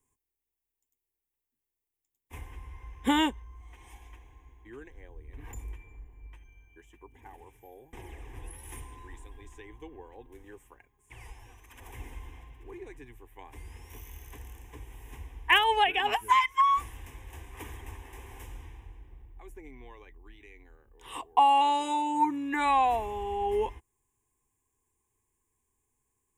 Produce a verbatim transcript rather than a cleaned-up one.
Huh? You're an alien. You're super powerful. You recently saved the world with your friends. What do you like to do for fun? Oh my god, what's that? I was thinking more like reading or... or, or oh no!